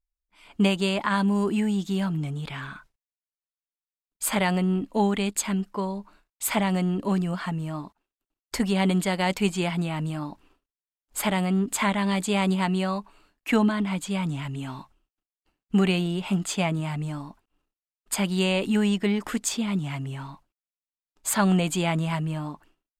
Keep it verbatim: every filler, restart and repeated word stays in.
내게 아무 유익이 없느니라. 사랑은 오래 참고 사랑은 온유하며 투기하는 자가 되지 아니하며 사랑은 자랑하지 아니하며 교만하지 아니하며 무례히 행치 아니하며 자기의 유익을 구치 아니하며 성내지 아니하며